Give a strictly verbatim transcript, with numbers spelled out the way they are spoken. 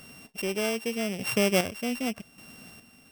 觉得这种你说的像像